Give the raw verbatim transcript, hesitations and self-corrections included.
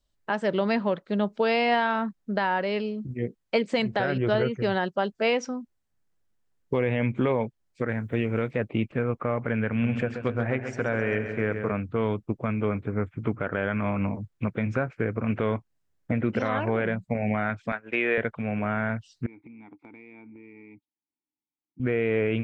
hacer lo mejor que uno pueda, dar el, Yo, el claro, yo centavito creo que, adicional para el peso. por ejemplo, por ejemplo, yo creo que a ti te ha tocado aprender muchas cosas extra de que de pronto tú cuando empezaste tu carrera no, no, no pensaste, de pronto en tu trabajo Claro, eres como más, más líder, como más de asignar tareas, de, de